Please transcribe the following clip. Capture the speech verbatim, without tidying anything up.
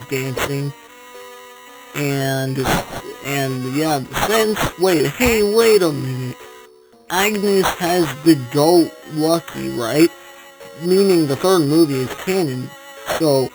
dancing, and, and yeah, since, wait, hey, wait a minute, Agnes has the goat Lucky, right? Meaning the third movie is canon, so